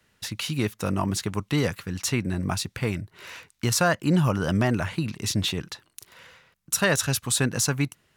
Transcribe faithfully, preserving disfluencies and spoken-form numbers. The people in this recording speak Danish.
skal kigge efter, når man skal vurdere kvaliteten af en marcipan, ja, så er indholdet af mandler helt essentielt. treogtres procent er så vidt